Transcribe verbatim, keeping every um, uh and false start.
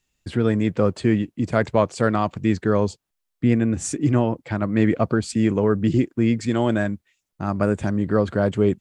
It's really neat though too. You, you talked about starting off with these girls being in the, you know, kind of maybe upper C, lower B leagues, you know, and then um, by the time you girls graduate,